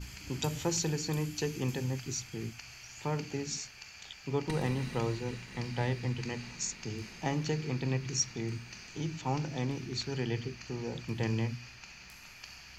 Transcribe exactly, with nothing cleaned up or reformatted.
The first solution is check internet speed. For this, go to any browser and type internet speed and check internet speed. If found any issue related to the internet,